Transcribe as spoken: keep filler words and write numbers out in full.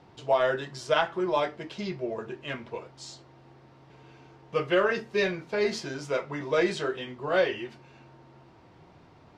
is wired exactly like the keyboard inputs. The very thin faces that we laser engrave